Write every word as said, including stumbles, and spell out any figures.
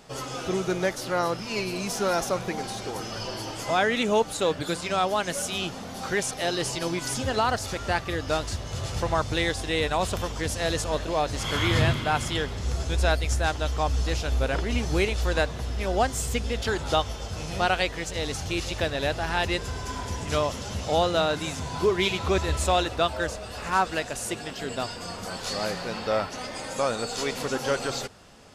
through the next round, he, he still has something in store. Well, I really hope so, because, you know, I want to see Chris Ellis. You know, we've seen a lot of spectacular dunks from our players today, and also from Chris Ellis all throughout his career and last year dun sa ating slam dunk competition. But I'm really waiting for that, you know, one signature dunk mm-hmm. para kay Chris Ellis. K G Canaleta had it. You know, all uh, these good, really good and solid dunkers have like a signature dunk. That's right, and uh, let's wait for the judges.